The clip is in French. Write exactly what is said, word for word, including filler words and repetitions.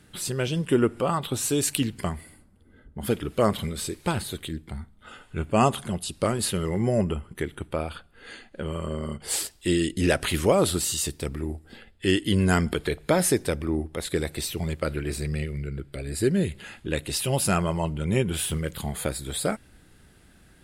On s'imagine que le peintre sait ce qu'il peint. En fait, le peintre ne sait pas ce qu'il peint. Le peintre, quand il peint, il se met au monde, quelque part. Euh, et il apprivoise aussi ses tableaux. Et il n'aime peut-être pas ces tableaux, parce que la question n'est pas de les aimer ou de ne pas les aimer. La question, c'est à un moment donné de se mettre en face de ça.